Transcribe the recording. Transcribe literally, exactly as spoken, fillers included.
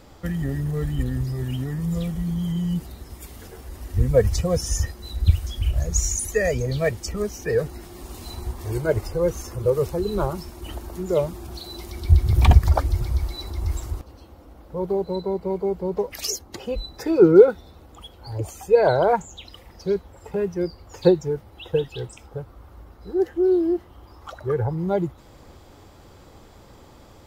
열마리 열마리 열마리 열마리 채웠어. 아싸 열마리 채웠어요. 열마리 채웠어. 너도 살림나? 힘들어. 도도 도도 도도 도도 히트. 아싸 좋다 좋다 좋다 좋다. 우후 열한 마리.